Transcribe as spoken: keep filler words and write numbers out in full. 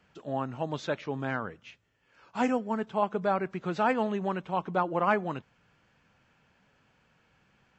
on homosexual marriage. I don't want to talk about it because I only want to talk about what I want to.